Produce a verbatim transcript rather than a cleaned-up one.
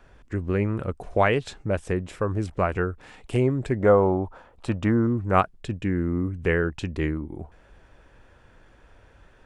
Dribbling a quiet message from his bladder, came to go, to do, not to do, there to do.